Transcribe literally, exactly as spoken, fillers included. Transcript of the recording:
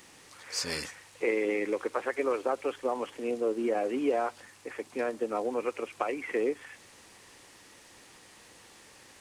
Sí. Eh, lo que pasa que los datos que vamos teniendo día a día, efectivamente en algunos otros países,